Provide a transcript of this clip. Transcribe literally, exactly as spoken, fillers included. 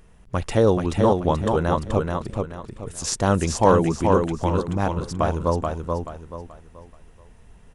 My tale was not one to announce publicly. Its astounding horror would be looked upon as madness by the vulgar.